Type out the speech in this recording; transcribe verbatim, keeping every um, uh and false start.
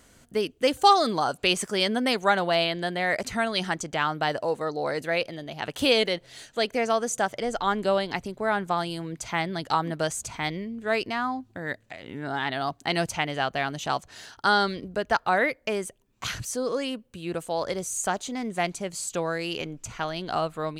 they they fall in love basically, and then they run away, and then they're eternally hunted down by the overlords, right? And then they have a kid, and like there's all this stuff. It is ongoing. I think we're on volume ten, like omnibus ten right now, or I don't know. I know ten is out there on the shelf. Um, but the art is absolutely beautiful. It is such an inventive story in telling of Romeo